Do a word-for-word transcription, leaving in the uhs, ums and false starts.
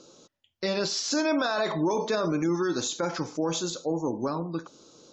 In a cinematic rope-down maneuver, the Special Forces overwhelmed the